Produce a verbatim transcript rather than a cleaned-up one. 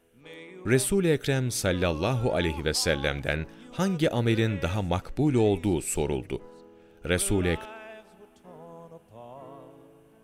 Resul-i Ekrem sallallahu aleyhi ve sellem'den hangi amelin daha makbul olduğu soruldu. Resul-i Ekrem